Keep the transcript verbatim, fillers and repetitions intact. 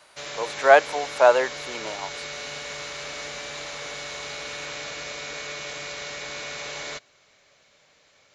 Those dreadful feathered females.